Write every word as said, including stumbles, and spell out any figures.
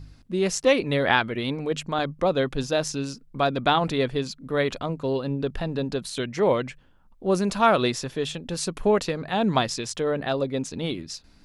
The estate near Aberdeen, which my brother possesses by the bounty of his great-uncle independent of Sir George, was entirely sufficient to support him and my sister in elegance and ease.